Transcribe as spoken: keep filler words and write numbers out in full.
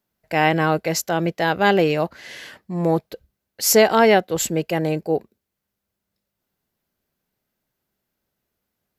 enää oikeastaan mitään väliä ole, mutta se ajatus, mikä niinku